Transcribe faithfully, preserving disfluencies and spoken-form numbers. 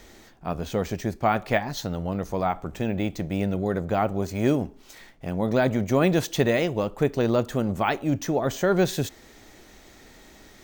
uh, the Source of Truth podcast and the wonderful opportunity to be in the Word of God with you. And we're glad you joined us today. We'll quickly love to invite you to our services.